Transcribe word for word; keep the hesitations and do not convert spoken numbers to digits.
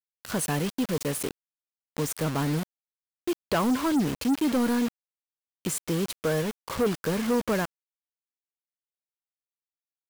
خسارے کی وجہ سے اس کا بانو ایک ٹاؤن ہال میٹنگ کے دوران اسٹیج پر کھل کر رو پڑا۔